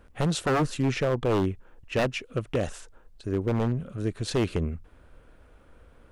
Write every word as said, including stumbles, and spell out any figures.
Henceforth you shall be judge of death to the women of the Kosekin.